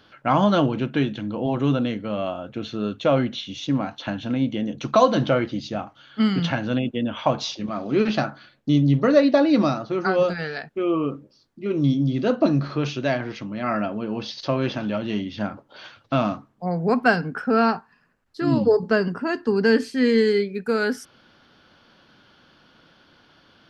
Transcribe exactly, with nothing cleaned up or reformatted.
然后呢，我就对整个欧洲的那个就是教育体系嘛，产生了一点点，就高等教育体系啊，嗯，就产生了一点点好奇嘛。我就想，你你不是在意大利嘛，所以说就就你你的本科时代是什么样的？我我稍微想了解一下。嗯。哦，我本科就我本科读的是一个